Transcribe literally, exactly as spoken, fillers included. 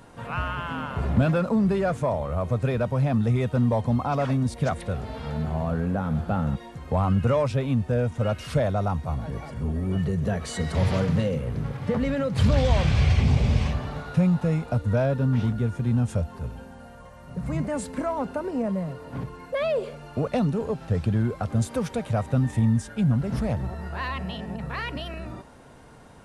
Men den onde Jafar har fått reda på hemligheten bakom Aladdins krafter. Han har lampan. Och han drar sig inte för att stjäla lampan. Jag tror det är dags att ta farväl. Det blir nog två om. Tänk dig att världen ligger för dina fötter. Du får ju inte ens prata med henne. Nej! Och ändå upptäcker du att den största kraften finns inom dig själv. Varning, varning.